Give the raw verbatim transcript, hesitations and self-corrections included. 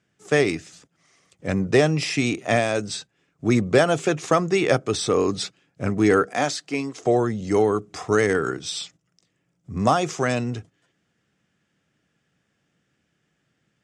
faith. And then she adds, we benefit from the episodes, and we are asking for your prayers. My friend,